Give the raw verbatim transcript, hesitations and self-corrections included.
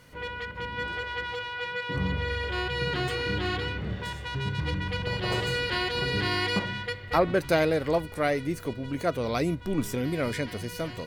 Albert Tyler, Love Cry, disco pubblicato dalla Impulse nel millenovecentosessantotto,